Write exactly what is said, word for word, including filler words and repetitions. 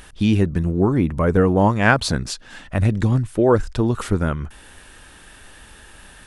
He had been worried by their long absence, and had gone forth to look for them.